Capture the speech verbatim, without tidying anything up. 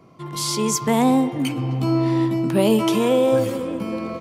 She's been breaking